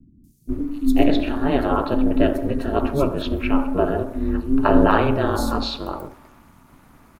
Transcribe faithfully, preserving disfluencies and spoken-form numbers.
Er ist verheiratet mit der Literaturwissenschaftlerin Aleida Assmann.